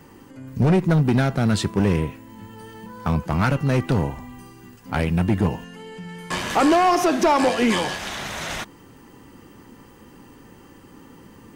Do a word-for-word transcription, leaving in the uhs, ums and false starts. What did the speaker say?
Ngunit nang binata na si Pule, ang pangarap na ito ay nabigo. Ano ang sadya mo, iyo?